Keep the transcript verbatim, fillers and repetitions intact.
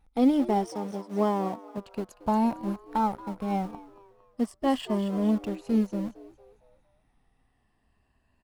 Any vessel does well which gets by it without a gale, especially in the winter season.